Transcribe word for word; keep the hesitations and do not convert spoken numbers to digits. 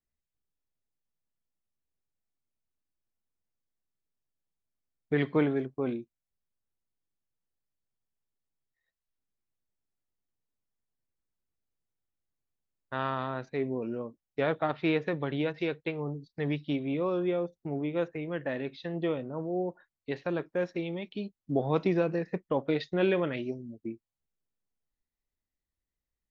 बिल्कुल, बिल्कुल। हाँ हाँ, सही बोल रहे हो यार। काफी ऐसे बढ़िया सी एक्टिंग उसने भी की हुई है, और या उस मूवी का सही में डायरेक्शन जो है ना, वो ऐसा लगता है सही में कि बहुत ही ज्यादा ऐसे प्रोफेशनल ने बनाई है वो मूवी।